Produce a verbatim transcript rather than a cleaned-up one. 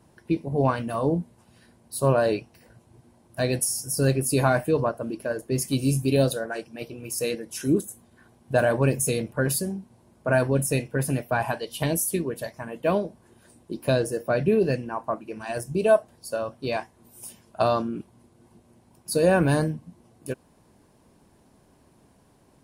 people who I know, so like I could so they can see how I feel about them, because basically these videos are like making me say the truth that I wouldn't say in person, but I would say in person if I had the chance to, which I kind of don't, because if I do, then I'll probably get my ass beat up. So yeah, um, so yeah, man.